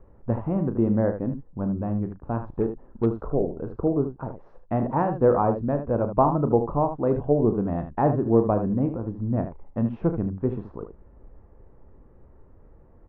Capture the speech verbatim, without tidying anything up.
The hand of the American, when Lanyard clasped it, was cold, as cold as ice, and as their eyes met, that abominable cough laid hold of the man, as it were by the nape of his neck, and shook him viciously.